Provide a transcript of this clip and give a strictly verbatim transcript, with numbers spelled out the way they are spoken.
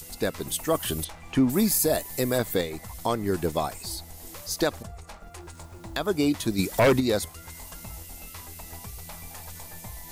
step-by-step instructions to reset M F A on your device. Step one. Navigate to the R D S